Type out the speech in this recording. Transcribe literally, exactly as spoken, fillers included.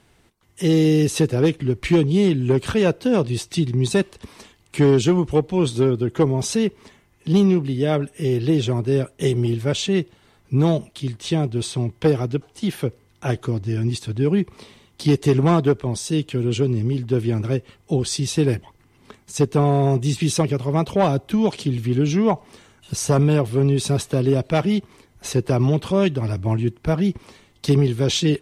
Et c'est avec le pionnier, le créateur du style musette que je vous propose de, de commencer, l'inoubliable et légendaire Émile Vacher, nom qu'il tient de son père adoptif, accordéoniste de rue, qui était loin de penser que le jeune Émile deviendrait aussi célèbre. C'est en dix-huit cent quatre-vingt-trois, à Tours, qu'il vit le jour. Sa mère venue s'installer à Paris, c'est à Montreuil, dans la banlieue de Paris, qu'Émile Vacher